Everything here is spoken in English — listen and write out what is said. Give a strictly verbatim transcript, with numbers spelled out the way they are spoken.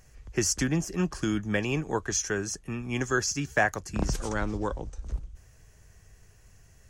His students include many in orchestras and university faculties around the world.